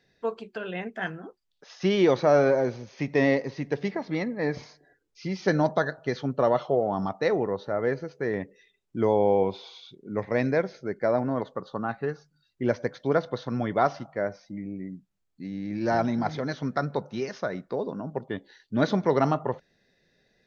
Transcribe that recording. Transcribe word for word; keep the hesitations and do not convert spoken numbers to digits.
poquito lenta, ¿no? Sí, o sea, si te, si te fijas bien, es, sí se nota que es un trabajo amateur, o sea, ves este, los, los renders de cada uno de los personajes y las texturas pues son muy básicas y, y la Ujú. animación es un tanto tiesa y todo, ¿no? Porque no es un programa profesional